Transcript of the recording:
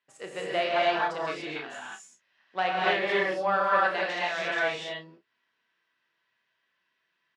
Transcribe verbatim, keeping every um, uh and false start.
is that they have more to do than us. Like, there's more for the next generation